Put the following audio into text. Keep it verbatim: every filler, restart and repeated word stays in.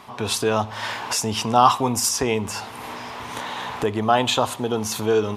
bist, der es nicht nach uns sehnt, der Gemeinschaft mit uns will. Und